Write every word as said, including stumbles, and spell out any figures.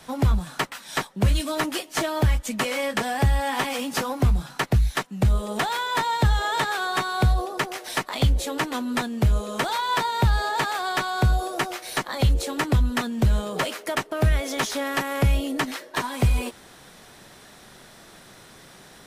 Oh mama, when you gonna get your act together? I ain't your mama, no. I ain't your mama, no. I ain't your mama, no. Wake up, arise and shine.